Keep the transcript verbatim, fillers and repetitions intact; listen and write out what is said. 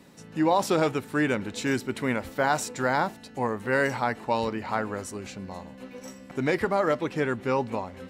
You also have the freedom to choose between a fast draft or a very high quality, high resolution model. The MakerBot Replicator build volume